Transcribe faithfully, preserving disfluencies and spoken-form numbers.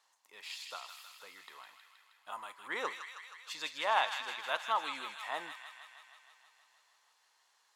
stuff that you're doing. And I'm like, really? She's like, yeah. She's like, if that's not what you intend